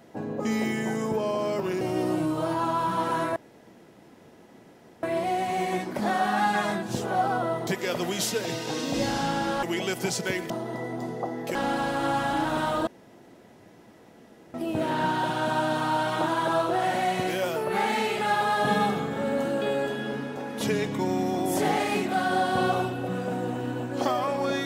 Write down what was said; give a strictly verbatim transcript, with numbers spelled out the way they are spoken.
You are in, are in control. Together we say, yeah. We lift this name. Yahweh, yeah. Reign over. Take over. Take over.